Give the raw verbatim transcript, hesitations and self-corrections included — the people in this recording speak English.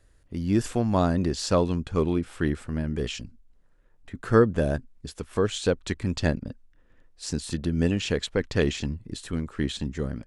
A youthful mind is seldom totally free from ambition. To curb that is the first step to contentment, since to diminish expectation is to increase enjoyment.